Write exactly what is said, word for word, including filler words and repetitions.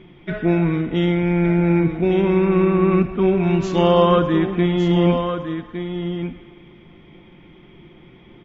إن كنتم صادقين.